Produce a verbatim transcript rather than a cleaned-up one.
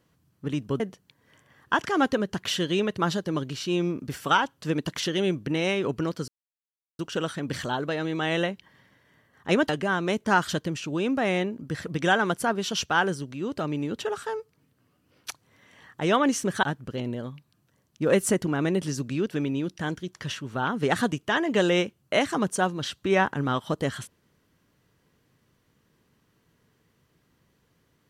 ולהתבודד. עד כמה אתם מתקשרים את מה שאתם מרגישים בפרט, ומתקשרים עם בני או בנות הזוג שלכם בכלל בימים האלה? האם הדאגה, המתח שאתם שרויים בהן, בגלל המצב יש השפעה על הזוגיות או המיניות שלכם? היום אני שמחה את ברנר, יועצת ומאמנת לזוגיות ומיניות טנטרית קשובה, ויחד איתה נגלה איך המצב משפיע על מערכות היחסים.